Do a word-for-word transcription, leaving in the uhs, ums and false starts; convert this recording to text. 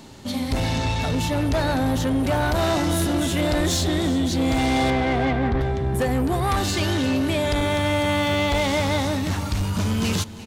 好想大声告诉全世界，在我心里面。